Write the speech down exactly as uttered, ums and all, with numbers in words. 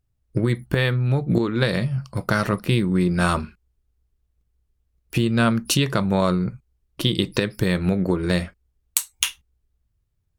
Wi pem mugule okato ki i wi nam. Pii nam tye ka mol ki i te pem mugule.